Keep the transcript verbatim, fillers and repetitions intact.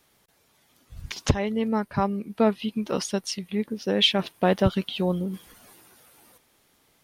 Die Teilnehmer kamen überwiegend aus der Zivilgesellschaft beider Regionen.